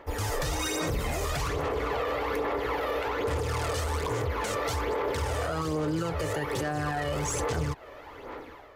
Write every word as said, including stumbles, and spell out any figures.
Oh, look at that, guys.